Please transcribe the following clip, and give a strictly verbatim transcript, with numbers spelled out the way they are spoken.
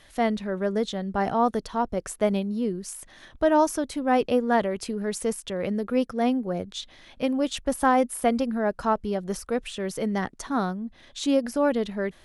defend her religion by all the topics then in use, but also to write a letter to her sister in the Greek language, in which, besides sending her a copy of the scriptures in that tongue, she exhorted her